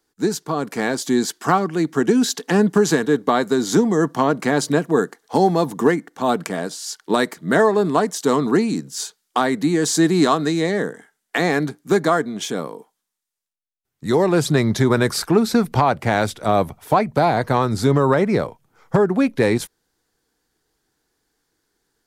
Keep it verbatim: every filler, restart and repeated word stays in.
This podcast is proudly produced and presented by the Zoomer Podcast Network, home of great podcasts like Marilyn Lightstone Reads, Idea City on the Air, and The Garden Show. You're listening to an exclusive podcast of Fight Back on Zoomer Radio, heard weekdays